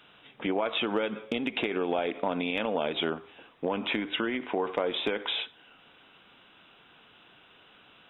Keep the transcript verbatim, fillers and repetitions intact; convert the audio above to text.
If you watch the red indicator light on the analyzer, one, two, three, four, five, six,